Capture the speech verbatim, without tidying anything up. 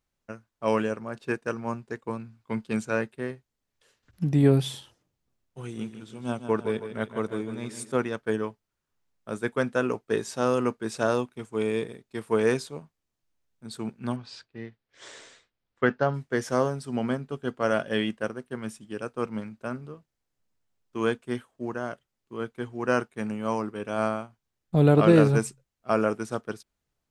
a a bolear machete al monte con con quién sabe qué. Dios. Uy, incluso me acordé me acordé de una historia, pero haz de cuenta lo pesado, lo pesado que fue que fue eso en su no, es que fue tan pesado en su momento que para evitar de que me siguiera atormentando, tuve que jurar, tuve que jurar que no iba a volver a Hablar de hablar de eso. esa a hablar de esa persona.